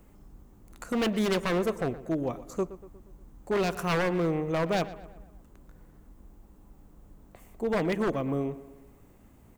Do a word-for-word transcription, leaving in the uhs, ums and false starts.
คือมันดีในความรู้สึกของกูอ่ะคือกูรักเขาอะมึงแล้วแบบกูบอกไม่ถูกอะมึง